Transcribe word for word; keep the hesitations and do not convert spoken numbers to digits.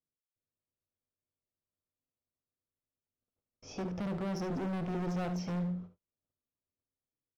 Сектор газа демобилизации.